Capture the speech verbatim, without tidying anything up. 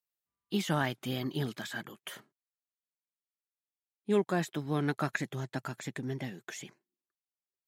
Isoäitien iltasadut. Julkaistu vuonna kaksituhattakaksikymmentäyksi.